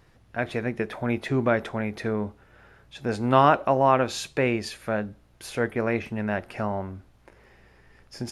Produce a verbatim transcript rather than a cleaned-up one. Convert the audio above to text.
Actually, I think they're twenty-two by twenty-two. So there's not a lot of space for circulation in that kiln. Since